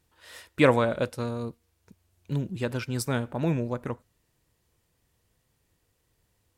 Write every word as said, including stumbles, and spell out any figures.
Первое, это, ну, я даже не знаю, по-моему, во-первых,